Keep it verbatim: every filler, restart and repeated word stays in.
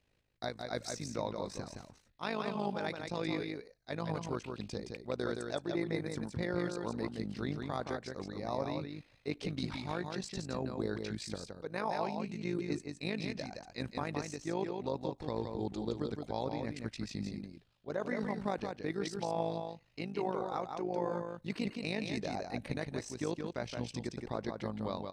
I've, I've, I've seen it all go south. south. I own a home, and I can tell you, I know how much work it can take. Whether it's everyday maintenance and repairs or making dream projects a reality, it can be hard just to know where to start. But now all you need to do is Angie that and find a skilled local pro who will deliver the quality and expertise you need. Whatever your home project, big or small, indoor or outdoor, you can Angie that and connect with skilled professionals to get the project done well.